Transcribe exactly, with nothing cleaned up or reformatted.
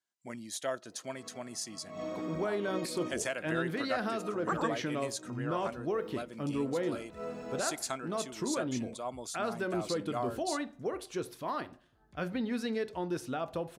when you start the twenty twenty season. Wayland support, has had a very and NVIDIA has the reputation of not working under Wayland. But that's not true anymore. As demonstrated before, it works just fine. I've been using it on this laptop